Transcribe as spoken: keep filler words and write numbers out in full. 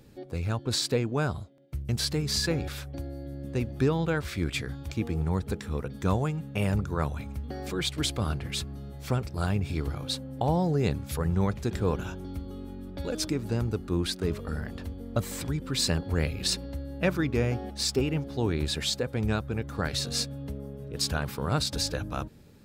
They help us stay well and stay safe. They build our future, keeping North Dakota going and growing. First responders, frontline heroes, all in for North Dakota. Let's give them the boost they've earned, a three percent raise. Every day, state employees are stepping up in a crisis. It's time for us to step up